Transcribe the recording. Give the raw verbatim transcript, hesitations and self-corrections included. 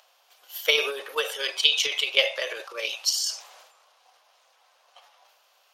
favored with her teacher to get better grades.